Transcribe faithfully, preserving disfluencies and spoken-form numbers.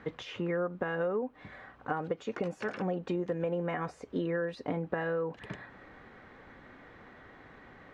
the cheer bow, um, but you can certainly do the Minnie Mouse ears and bow